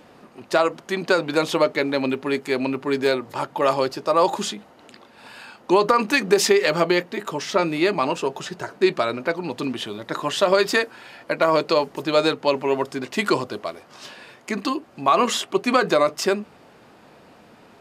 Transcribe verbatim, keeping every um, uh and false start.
চার তিনটা বিধানসভা কেন্দ্রে মণিপুরীকে মণিপুরীদের ভাগ করা হয়েছে, তারাও খুশি। গণতান্ত্রিক দেশে এভাবে একটি খসড়া নিয়ে মানুষ অখুশি থাকতেই পারে না, এটা কোনো নতুন বিষয় না। একটা খসড়া হয়েছে, এটা হয়তো প্রতিবাদের পর পরবর্তীতে ঠিকও হতে পারে, কিন্তু মানুষ প্রতিবাদ জানাচ্ছেন